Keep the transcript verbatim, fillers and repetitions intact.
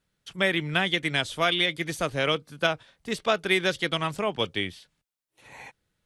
μεριμνά για την ασφάλεια και τη σταθερότητα της πατρίδας και των ανθρώπων της.